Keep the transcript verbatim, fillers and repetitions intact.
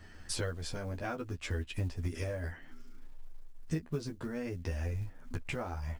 service I went out of the church into the air. It was a grey day, but dry.